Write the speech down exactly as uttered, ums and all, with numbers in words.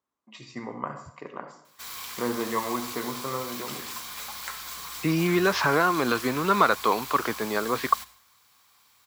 muchísimo más que las, las de John Wick. ¿Te gustan las de John Wick? Sí, vi la saga, me las vi en una maratón porque tenía algo así